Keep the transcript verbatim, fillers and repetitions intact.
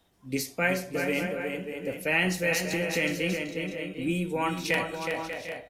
Despite the win, the fans were still chanting, "We want Czech".